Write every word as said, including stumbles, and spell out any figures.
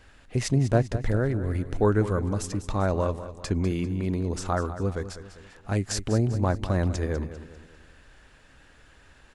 Hastening back to Perry, where he pored over a musty pile of, to me, meaningless hieroglyphics, I explained my plan to him.